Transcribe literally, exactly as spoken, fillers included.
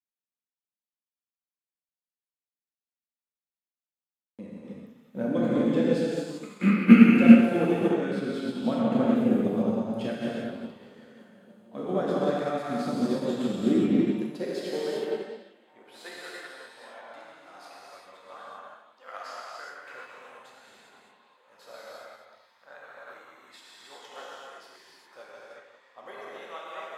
And I'm looking at Genesis chapter forty, verses one to twenty-four, the whole chapter. I always like asking somebody else to read the text for me.